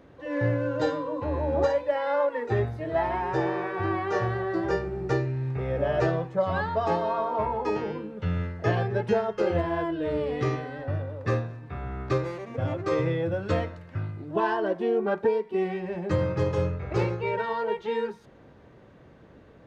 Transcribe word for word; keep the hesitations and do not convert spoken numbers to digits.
Way down in Dixieland, hear that old trombone and the trumpet ad lib. Love to hear the lick while I do my picking, picking on a juice.